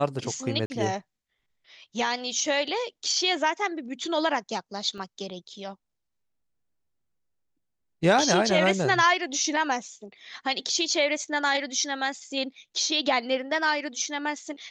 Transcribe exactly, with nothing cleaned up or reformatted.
Bunlar da çok kıymetli. Kesinlikle. Yani şöyle kişiye zaten bir bütün olarak yaklaşmak gerekiyor. Yani Kişiyi aynen çevresinden aynen. ayrı düşünemezsin. Hani kişiyi çevresinden ayrı düşünemezsin. Kişiyi genlerinden ayrı düşünemezsin.